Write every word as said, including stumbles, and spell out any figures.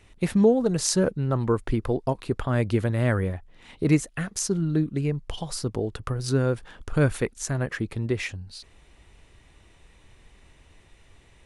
If more than a certain number of people occupy a given area, it is absolutely impossible to preserve perfect sanitary conditions.